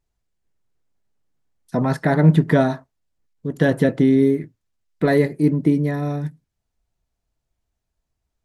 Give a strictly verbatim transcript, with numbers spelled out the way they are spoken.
Sama sekarang juga udah jadi player intinya